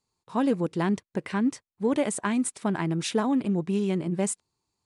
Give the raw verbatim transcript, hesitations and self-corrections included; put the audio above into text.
Hollywoodland bekannt, wurde es einst von einem schlauen Immobilieninvestor